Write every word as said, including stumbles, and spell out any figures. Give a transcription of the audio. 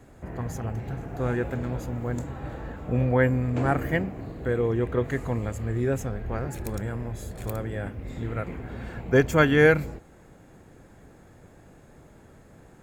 Estamos a la mitad. Todavía tenemos un buen, un buen margen, pero yo creo que con las medidas adecuadas podríamos todavía librarlo. De hecho, ayer